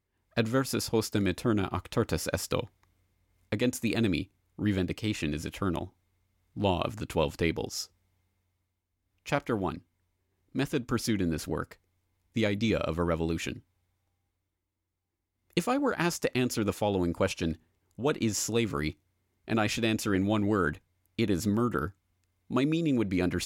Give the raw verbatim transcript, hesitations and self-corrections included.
Adversus hostem eterna auctortas esto. Against the enemy, revindication is eternal. Law of the Twelve Tables. Chapter one. Method pursued in this work. The idea of a revolution. If I were asked to answer the following question, what is slavery? And I should answer in one word, it is murder, my meaning would be understood.